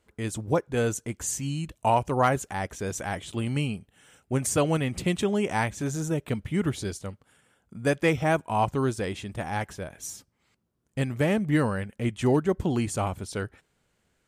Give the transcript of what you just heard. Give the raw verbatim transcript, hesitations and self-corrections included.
is, what does exceed authorized access actually mean? When someone intentionally accesses a computer system that they have authorization to access. In Van Buren, a Georgia police officer